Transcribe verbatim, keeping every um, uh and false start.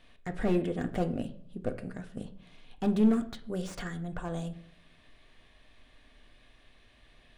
"I pray you do not peg me," he broke in gruffly, "and do not waste time in parleying."